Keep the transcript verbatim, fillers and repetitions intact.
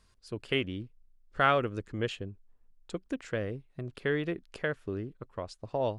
So Katie, proud of the commission, took the tray and carried it carefully across the hall.